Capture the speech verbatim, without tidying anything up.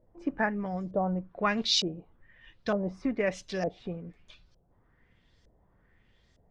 principalement dans le Guangxi, dans le sud-est de la Chine.